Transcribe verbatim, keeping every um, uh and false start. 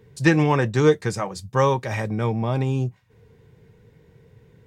Didn't want to do it because I was broke. I had no money.